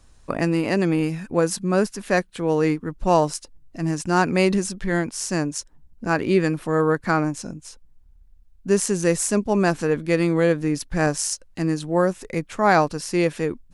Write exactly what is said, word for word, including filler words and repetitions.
and the enemy was most effectually repulsed and has not made his appearance since, not even for a reconnaissance. This is a simple method of getting rid of these pests and is worth a trial to see if it